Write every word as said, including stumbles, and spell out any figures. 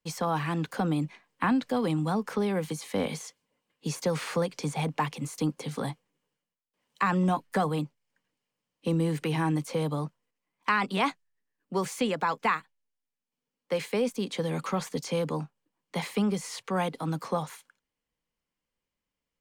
He saw a hand coming and going well clear of his face. He still flicked his head back instinctively. I'm not going. He moved behind the table. Aren't ya? We'll see about that. They faced each other across the table, their fingers spread on the cloth.